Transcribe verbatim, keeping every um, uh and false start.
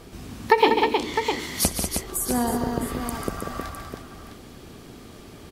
Okay. Okay. So